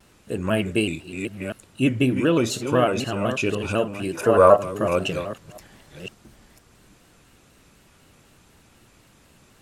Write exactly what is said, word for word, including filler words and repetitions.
it might be. You'd be really surprised how much it'll help you throughout the project.